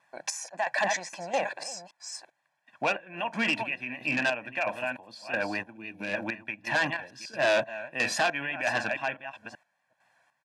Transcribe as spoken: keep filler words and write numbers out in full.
that countries can use. Well, not really to get in, in and out of the Gulf, and of course, uh, with with uh, with big tankers. Uh, uh, Saudi Arabia has a pipeline.